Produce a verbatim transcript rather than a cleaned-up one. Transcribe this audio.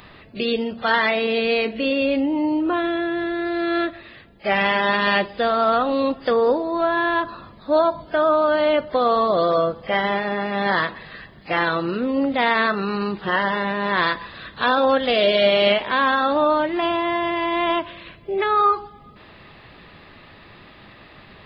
บินไปบินมากาสองตัวหกตัวโปกากำดำผ้าเอาเล่เอาแลนก